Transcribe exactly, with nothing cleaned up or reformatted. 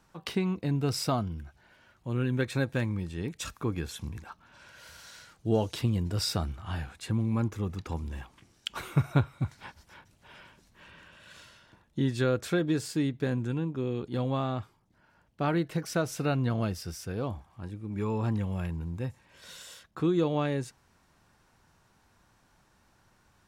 Walking in the Sun. 오늘 임백천의 백뮤직 첫 곡이었습니다. Walking in the Sun. 아유, 제목만 들어도 덥네요. 이 저 트래비스 이 밴드는 그 영화 파리 텍사스라는 영화 있었어요. 아주 그 묘한 영화였는데 그 영화에서